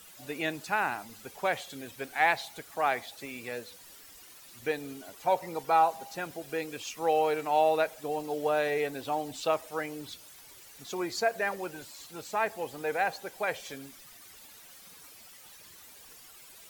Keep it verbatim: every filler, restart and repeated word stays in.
the end times. The question has been asked to Christ. He has been talking about the temple being destroyed and all that going away and his own sufferings. And so he sat down with his disciples and they've asked the question,